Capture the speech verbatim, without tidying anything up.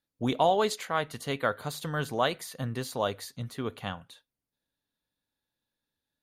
We always try to take our customers' likes and dislikes into account.